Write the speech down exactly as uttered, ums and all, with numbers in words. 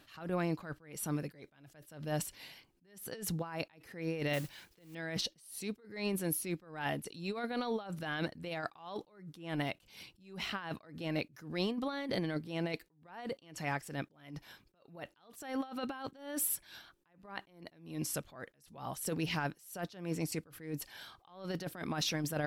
How do I incorporate some of the great benefits of this? This is why I created the Nourish Super Greens and Super Reds. You are going to love them. They are all organic. You have organic green blend and an organic red antioxidant blend. But what else I love about this, I brought in immune support as well. So we have such amazing superfoods, all of the different mushrooms that are